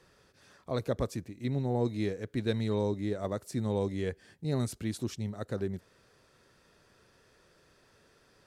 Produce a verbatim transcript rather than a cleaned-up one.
ale kapacity imunológie, epidemiológie a vakcinológie nielen s príslušným akademickým